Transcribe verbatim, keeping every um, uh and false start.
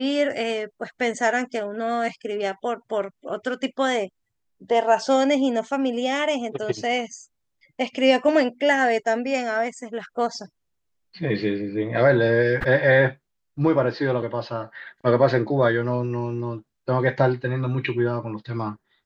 eh, pues pensaran que uno escribía por, por otro tipo de, de razones y no familiares, entonces escribía como en clave también a veces las cosas. Sí, sí, sí, sí. A ver, eh, eh, es muy parecido a lo que pasa, lo que pasa en Cuba. Yo no, no, no tengo que estar teniendo mucho cuidado con los temas